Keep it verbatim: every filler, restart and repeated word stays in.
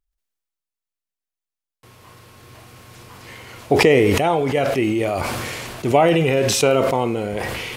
Okay, now we got the uh, dividing head set up on the